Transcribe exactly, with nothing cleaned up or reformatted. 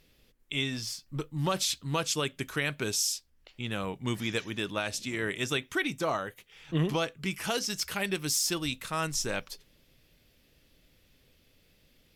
is much much like the Krampus, you know, movie that we did last year, is like pretty dark, mm-hmm. but because it's kind of a silly concept,